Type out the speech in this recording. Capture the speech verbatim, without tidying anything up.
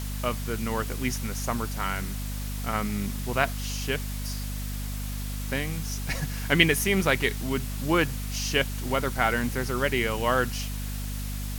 of the north, at least in the summertime. Um, will that shift things? I mean, it seems like it would would shift weather patterns. There's already a large